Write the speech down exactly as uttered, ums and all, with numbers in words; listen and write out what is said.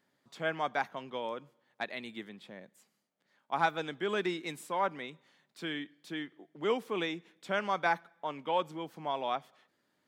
turn my back on God at any given chance. I have an ability inside me to, to willfully turn my back on God's will for my life